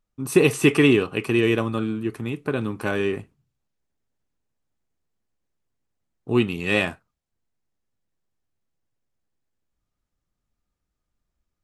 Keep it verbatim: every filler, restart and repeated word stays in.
Sí, sí he querido, he querido ir a un All You Can Eat, pero nunca he... Uy, ni idea.